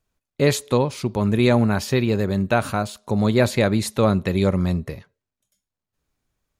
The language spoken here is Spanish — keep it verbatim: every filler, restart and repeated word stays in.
Esto supondría una serie de ventajas como ya se ha visto anteriormente.